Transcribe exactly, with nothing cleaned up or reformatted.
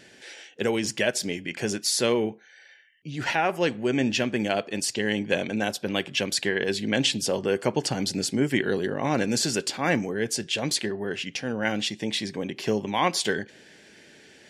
it always gets me because it's so, you have like women jumping up and scaring them. And that's been like a jump scare, as you mentioned, Zelda, a couple times in this movie earlier on. And this is a time where it's a jump scare where she turns around and she thinks she's going to kill the monster.